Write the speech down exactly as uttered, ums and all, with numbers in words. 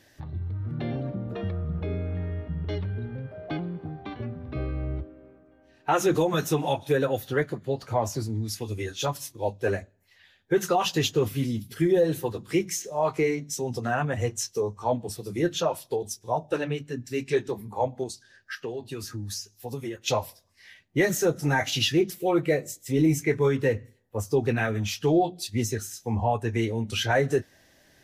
Herzlich willkommen zum aktuellen Off-the-Record-Podcast aus dem Haus von der Wirtschaftsbratteln. Heute Gast ist der Philipp Trüel von der Brix A G. Das Unternehmen hat der Campus von der Wirtschaft dort zu Bratteln mitentwickelt. Auf dem Campus steht ja das Haus von der Wirtschaft. Jetzt wird der nächste Schritt folgen, das Zwillingsgebäude, was da genau entsteht, wie sich es vom H D W unterscheidet.